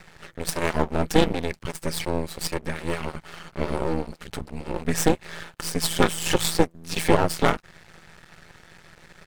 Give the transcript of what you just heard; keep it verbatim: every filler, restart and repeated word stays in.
le salaire a augmenté, mais les prestations sociales derrière euh, ont plutôt ont baissé. C'est sur, sur cette différence-là